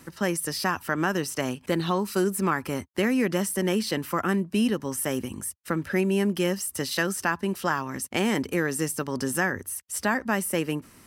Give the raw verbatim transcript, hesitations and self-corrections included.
place to shop for Mother's Day than Whole Foods Market. They're your destination for unbeatable savings, from premium gifts to show-stopping flowers and irresistible desserts. Start by saving